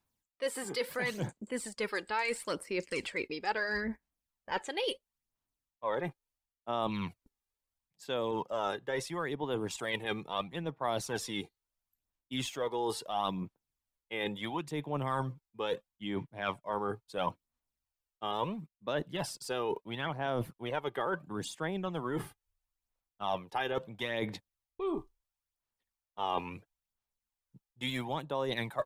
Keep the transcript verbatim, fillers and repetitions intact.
This is different. This is different dice. Let's see if they treat me better. That's an eight. Alrighty. Um, so, uh, Dice, you are able to restrain him. Um, in the process, he he struggles, um, and you would take one harm, but you have armor, so... Um, but yes, so we now have, we have a guard restrained on the roof, um, tied up and gagged. Woo! Um, do you want Dahlia and Car-